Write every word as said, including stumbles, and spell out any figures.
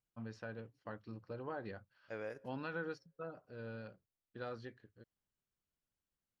vesaire farklılıkları var ya. Evet. Onlar arasında e, birazcık